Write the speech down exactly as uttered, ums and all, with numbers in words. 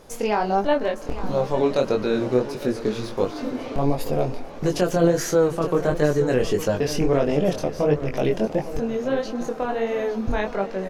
La drept. La Facultatea de Educație Fizică și Sport. La masterand. De ce ați ales facultatea din Reșița? E singura din Reșița, pare de calitate. Sunt din zonă și mi se pare mai aproape.